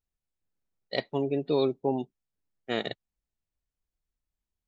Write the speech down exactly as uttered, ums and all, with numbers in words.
এখন কিন্তু ওরকম, হ্যাঁ,